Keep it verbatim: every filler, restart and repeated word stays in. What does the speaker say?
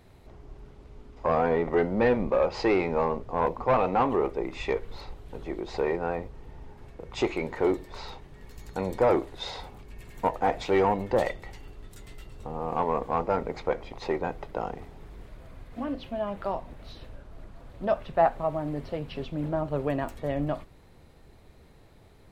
I remember seeing on, on quite a number of these ships, as you could see, they chicken coops and goats actually on deck. Uh, I don't expect you to see that today. Once when I got knocked about by one of the teachers, my mother went up there and knocked